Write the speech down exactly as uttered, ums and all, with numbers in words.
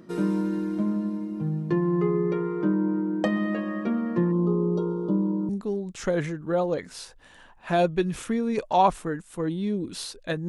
Treasured relics have been freely offered for use and